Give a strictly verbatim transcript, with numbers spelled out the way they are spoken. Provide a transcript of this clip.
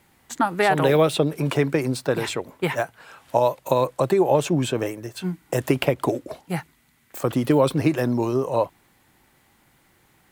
hvert som år. laver sådan en kæmpe installation. Ja. Ja. Ja. Og, og, og det er jo også usædvanligt, mm. at det kan gå. Ja. Fordi det er jo også en helt anden måde at